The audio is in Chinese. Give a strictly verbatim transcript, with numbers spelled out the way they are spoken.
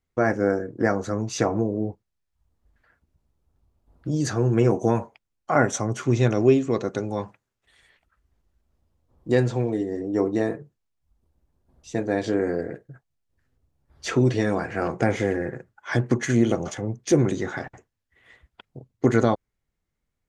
盖着两层小木屋，一层没有光，二层出现了微弱的灯光，烟囱里有烟。现在是秋天晚上，但是还不至于冷成这么厉害。不知道